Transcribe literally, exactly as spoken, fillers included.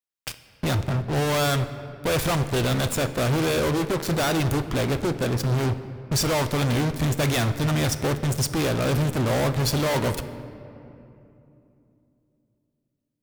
egentligen. Och eh, vad är framtiden et cetera. Hur är, och vi går också där in på upplägget lite. Liksom hur, hur ser avtalen ut? Finns det agenter inom e-sport? Finns det spelare? Finns det lag? Hur ser lagavtal